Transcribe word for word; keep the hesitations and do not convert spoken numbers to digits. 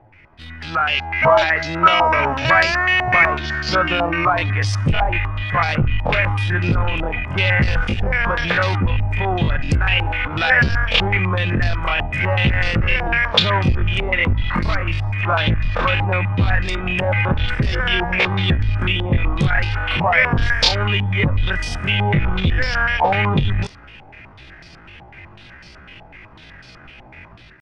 Like riding on a right bike, something like a Skype fight, pressing on the gas, supernova for a night, like screaming at my dad, and he told me in it Christ like, but nobody never tell you when you're being like Christ, only ever seeing me, only